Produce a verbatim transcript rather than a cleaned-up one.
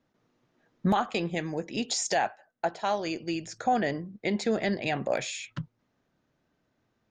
Mocking him with each step, Atali leads Conan into an ambush.